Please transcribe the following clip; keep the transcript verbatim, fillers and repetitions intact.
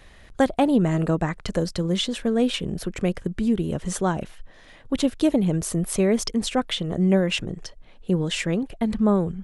Let any man go back to those delicious relations which make the beauty of his life, which have given him sincerest instruction and nourishment. He will shrink and moan.